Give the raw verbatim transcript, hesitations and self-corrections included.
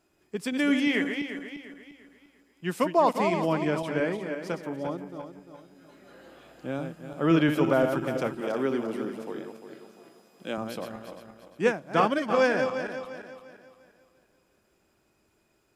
It's a new year. Your football team won yesterday, except for one. Yeah, I really do feel bad for Kentucky. I really was rooting for you. Yeah, I'm sorry. Yeah, Dominic, go ahead.